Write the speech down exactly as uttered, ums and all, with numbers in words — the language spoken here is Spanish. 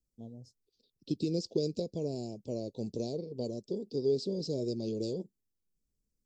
Vamos. ¿Tú tienes cuenta para, para comprar barato todo eso? O sea, de mayoreo.